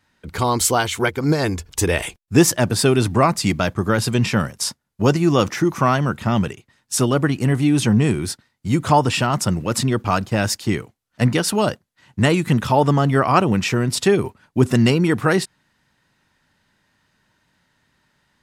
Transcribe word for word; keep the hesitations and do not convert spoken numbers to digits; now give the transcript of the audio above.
com slash recommend today. This episode is brought to you by Progressive Insurance. Whether you love true crime or comedy, celebrity interviews or news, you call the shots on what's in your podcast queue. And guess what? Now you can call them on your auto insurance too with the Name Your Price.